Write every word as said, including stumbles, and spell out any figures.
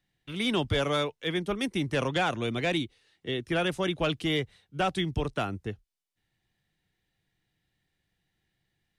Lino, per eventualmente interrogarlo e magari eh, tirare fuori qualche dato importante.